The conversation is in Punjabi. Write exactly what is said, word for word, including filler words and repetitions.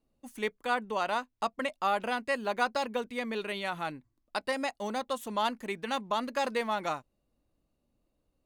ਫਲਿੱਪਕਾਰਟ ਦੁਆਰਾ ਆਪਣੇ ਆਰਡਰਾਂ 'ਤੇ ਲਗਾਤਾਰ ਗ਼ਲਤੀਆਂ ਮਿਲ ਰਹੀਆਂ ਹਨ ਅਤੇ ਮੈਂ ਉਹਨਾਂ ਤੋਂ ਸਮਾਨ ਖ਼ਰੀਦਣਾ ਬੰਦ ਕਰ ਦੇਵਾਂਗਾ।